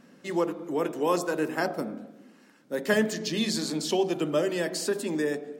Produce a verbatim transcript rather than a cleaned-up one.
See what it, what it was that had happened. They came to Jesus and saw the demoniac sitting there